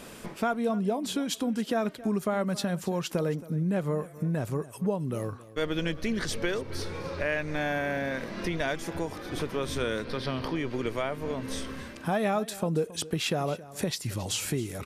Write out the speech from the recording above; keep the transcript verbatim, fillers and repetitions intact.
Fabian Jansen stond dit jaar op de boulevard met zijn voorstelling Never Never Wonder. We hebben er nu tien gespeeld en uh, tien uitverkocht. Dus het was, uh, het was een goede boulevard voor ons. Hij houdt van de speciale festivalsfeer.